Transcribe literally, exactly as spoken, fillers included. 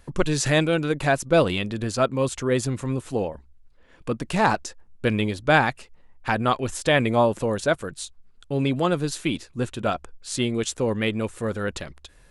put his hand under the cat's belly and did his utmost to raise him from the floor. But the cat, bending his back, had, notwithstanding all Thor's efforts, only one of his feet lifted up, seeing which Thor made no further attempt.